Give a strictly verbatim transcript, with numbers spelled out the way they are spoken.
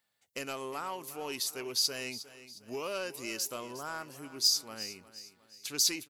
In a loud voice they were saying, "Worthy is the Lamb who was slain to receive